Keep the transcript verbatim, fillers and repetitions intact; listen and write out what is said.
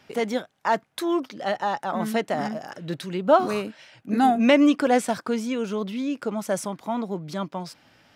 C'est-à-dire à tout, à, à, en mmh, fait, à, à, de tous les bords. Oui. Non. Même Nicolas Sarkozy aujourd'hui commence à s'en prendre aux bien-pensants.